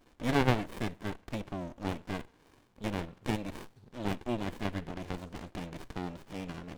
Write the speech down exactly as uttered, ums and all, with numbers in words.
you don't really think that people, like, that, you know, Genghis, like, almost everybody has a bit of Genghis Khan in them.